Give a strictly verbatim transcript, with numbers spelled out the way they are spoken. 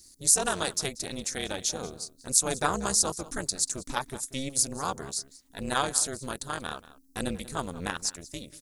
You said I might take to any trade I chose, and so I bound myself apprentice to a pack of thieves and robbers, and now I've served my time out, and am become a master thief.